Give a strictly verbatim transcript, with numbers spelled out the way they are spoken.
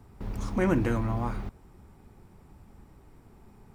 ไม่เหมือนเดิมแล้วอะ